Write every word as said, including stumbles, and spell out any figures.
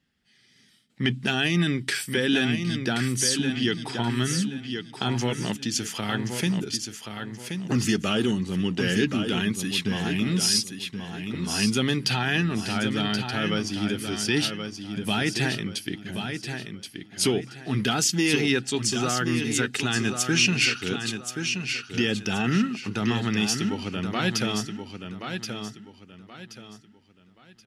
mit deinen Quellen, die dann zu dir kommen, Antworten auf diese Fragen findest. Und wir beide unser Modell, du deins, ich meins, gemeinsam in Teilen und teilweise jeder für sich, weiterentwickeln. So, und das wäre jetzt sozusagen dieser kleine Zwischenschritt, der dann, und da machen wir nächste Woche dann weiter,